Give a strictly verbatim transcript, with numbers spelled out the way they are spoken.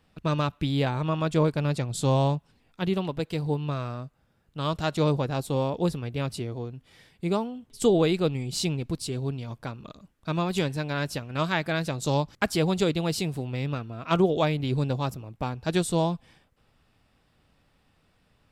妈妈逼啊，他妈妈就会跟他讲说，啊，你都没被结婚吗？然后他就会回他说，为什么一定要结婚？你说作为一个女性，你不结婚你要干嘛？他妈妈就很这样跟他讲，然后他还跟他讲说，啊，结婚就一定会幸福美满吗？啊，如果万一离婚的话怎么办？他就说，